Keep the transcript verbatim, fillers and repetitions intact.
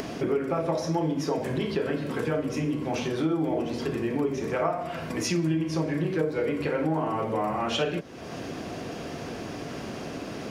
ne veulent pas forcément mixer en public, il y en a qui préfèrent mixer uniquement chez eux ou enregistrer des démos, et cetera. Mais si vous voulez mixer en public, là vous avez carrément un, un chapitre.